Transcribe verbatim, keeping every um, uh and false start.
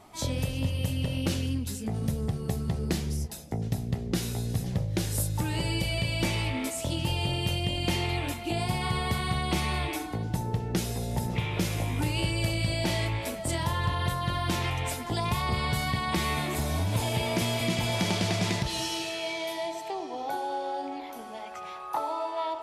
Change moves. Spring is here again. Reproductive glands. He is the one who likes all